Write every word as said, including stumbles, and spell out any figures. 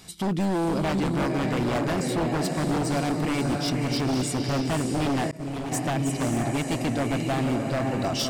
Studiju Radio Beograda jedan su gospodin Zoran Predić, državni sekretar Ministarstva energetike. Dobar dan i dobrodošli.